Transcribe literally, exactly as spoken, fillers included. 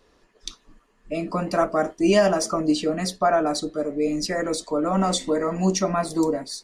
En contrapartida, las condiciones para la supervivencia de los colonos fueron mucho más duras.